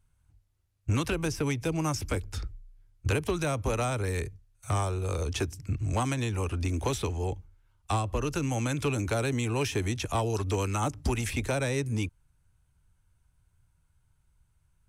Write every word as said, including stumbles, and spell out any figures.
nu trebuie să uităm un aspect. Dreptul de apărare al oamenilor din Kosovo a apărut în momentul în care Milošević a ordonat purificarea etnică.